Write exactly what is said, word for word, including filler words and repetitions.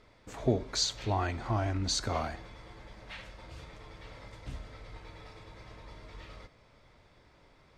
Hawks flying high in the sky.